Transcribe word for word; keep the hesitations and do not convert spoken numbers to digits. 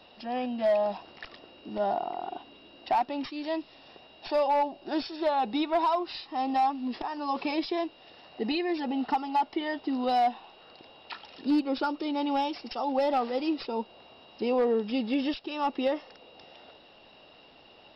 during the the trapping season. So well, this is a beaver house, and um, we found the location. The beavers have been coming up here to uh, eat or something. Anyways, it's all wet already, so they were they just came up here.